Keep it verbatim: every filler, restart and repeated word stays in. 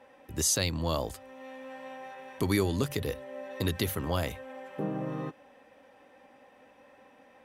the same world, but we all look at it in a different way.